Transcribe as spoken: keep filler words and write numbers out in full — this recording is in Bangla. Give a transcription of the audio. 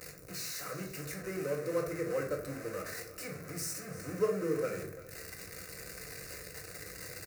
আমি কিছুতেই নর্দমা থেকে বলটা তুলবো না। কি বিশ্রী দুর্গন্ধ ওখানে।